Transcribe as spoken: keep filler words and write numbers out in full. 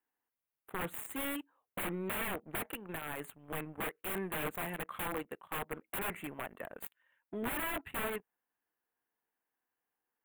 foresee or know, recognize when we're in those, I had a colleague that called them energy windows. Little periods